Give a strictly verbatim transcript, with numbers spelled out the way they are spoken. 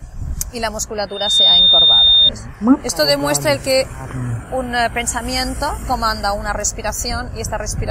y la musculatura se ha encorvado. Esto demuestra el que un pensamiento comanda una respiración y esta respiración